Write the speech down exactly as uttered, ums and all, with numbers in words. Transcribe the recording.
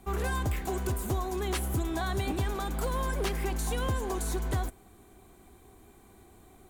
Дурак, будут волны с цунами. Не могу, не хочу, лучше того.